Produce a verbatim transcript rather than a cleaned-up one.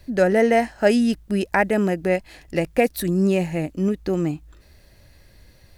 Dɔléle ʋeyiʋi kpui aɖe megbe le kettle nyie he nuto me.